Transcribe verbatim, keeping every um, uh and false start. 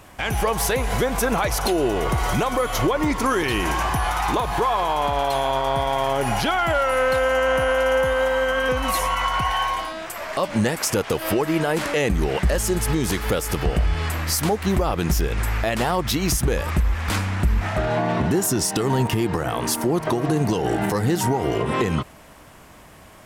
And from Saint Vincent High School, number twenty-three, LeBron James. Up next at the forty-ninth Annual Essence Music Festival, Smokey Robinson and Al G. Smith. This is Sterling K. Brown's fourth Golden Globe for his role in